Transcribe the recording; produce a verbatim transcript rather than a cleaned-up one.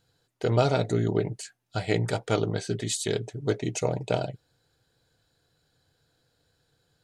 Dyma'r adwy o wynt a hen gapel y Methodistiaid wedi troi'n dai.